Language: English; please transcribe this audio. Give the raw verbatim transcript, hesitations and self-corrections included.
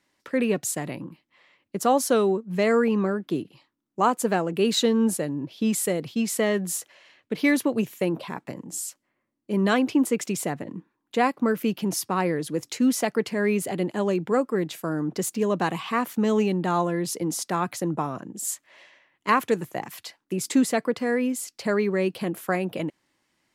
pretty upsetting. It's also very murky. Lots of allegations and he said, he saids. But here's what we think happens. In nineteen sixty-seven, Jack Murphy conspires with two secretaries at an L A brokerage firm to steal about a half million dollars in stocks and bonds. After the theft, these two secretaries, Terry Ray Kent Frank and